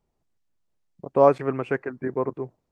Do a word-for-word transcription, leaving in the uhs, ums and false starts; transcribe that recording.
ما تقعش في المشاكل دي برضو.